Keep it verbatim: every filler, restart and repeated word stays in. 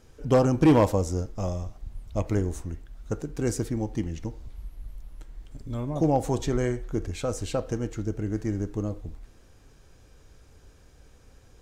doar în prima fază a, a play-off-ului. Că trebuie să fim optimiști, nu? Normal. Cum au fost cele câte? șase șapte meciuri de pregătire de până acum?